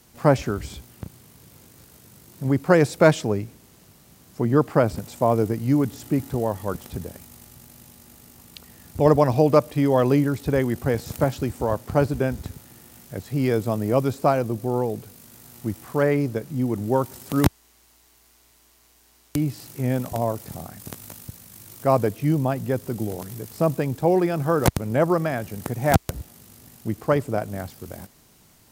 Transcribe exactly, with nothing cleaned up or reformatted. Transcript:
pressures. And we pray especially for your presence, Father, that you would speak to our hearts today. Lord, I want to hold up to you our leaders today. We pray especially for our president as he is on the other side of the world. We pray that you would work through peace in our time. God, that you might get the glory, that something totally unheard of and never imagined could happen. We pray for that and ask for that.